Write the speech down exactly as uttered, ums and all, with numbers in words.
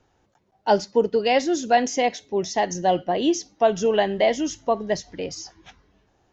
Els portuguesos van ser expulsats del país pels holandesos poc després.